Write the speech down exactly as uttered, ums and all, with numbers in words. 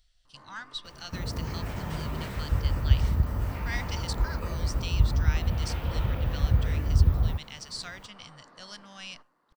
arms with others to help them live an abundant life. Prior to his current roles, Dave's drive and discipline were developed during his employment as a sergeant in the Illinois